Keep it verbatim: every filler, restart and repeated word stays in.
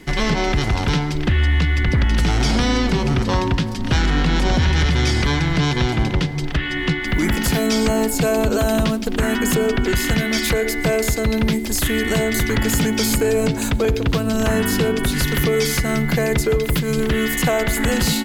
We could turn the lights out, lying with the blankets up, listening to trucks pass underneath the street lamps. We could sleep or stay up, wake up when the lights up, just before the sun cracks over through the rooftops. This